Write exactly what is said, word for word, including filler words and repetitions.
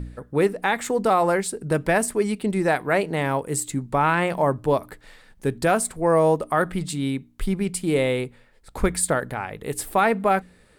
With actual dollars, the best way you can do that right now is to buy our book, The Dust World R P G P B T A Quick Start Guide. It's five bucks.